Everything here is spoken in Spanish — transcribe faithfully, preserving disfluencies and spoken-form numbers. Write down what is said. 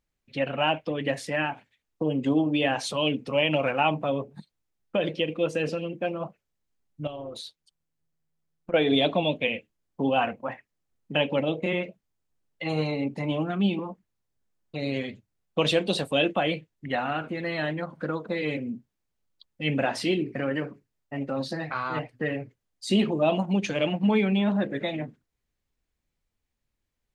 cualquier rato, ya sea con lluvia, sol, trueno, relámpago, cualquier cosa, eso nunca nos, nos prohibía como que jugar, pues. Recuerdo que eh, tenía un amigo que, por cierto, se fue del país, ya tiene años, creo que en, en Brasil, creo yo. Entonces, Ah, este, sí, jugábamos mucho, éramos muy unidos de pequeños.